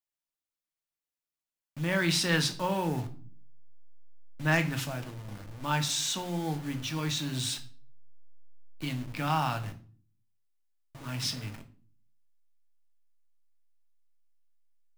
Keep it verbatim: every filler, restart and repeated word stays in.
Mary says, "Oh, magnify the Lord. My soul rejoices in God, my Savior."